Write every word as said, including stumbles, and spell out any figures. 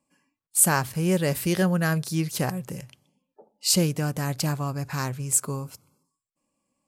صفحه رفیقمونم گیر کرده. شیدا در جواب پرویز گفت